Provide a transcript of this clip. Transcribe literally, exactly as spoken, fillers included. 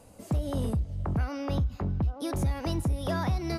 See from me, you turn into your enemy.